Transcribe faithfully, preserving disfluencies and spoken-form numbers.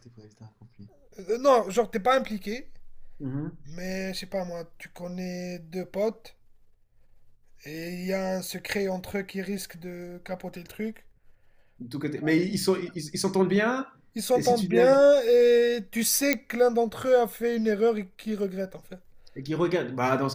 T'es pour éviter un conflit. Euh, non, genre, t'es pas impliqué, mm-hmm. mais je sais pas moi, tu connais deux potes, et il y a un secret entre eux qui risque de capoter le truc. Tout côté. Mais ils sont, ils, ils s'entendent bien. Ils s'entendent si bien, viens... et tu sais que l'un d'entre eux a fait une erreur et qu'il regrette, en fait. Et qu'il regrette. Bah, dans